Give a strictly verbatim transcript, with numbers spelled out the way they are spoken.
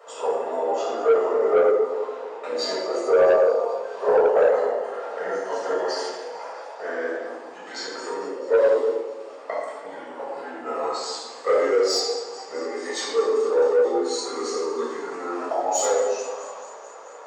Somos el verbo de ver que siempre está trabajando en estos temas eh, y que siempre está preocupado en las tareas de beneficio de los trabajadores de la salud que conocemos.